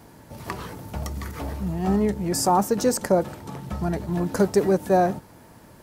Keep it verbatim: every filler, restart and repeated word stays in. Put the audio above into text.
And your, your sausage is cooked. When, it, when we cooked it with the